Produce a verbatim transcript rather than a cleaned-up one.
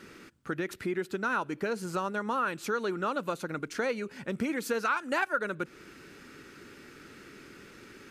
predicts Peter's denial because this is on their mind. Surely none of us are going to betray you. And Peter says, I'm never going to betray you.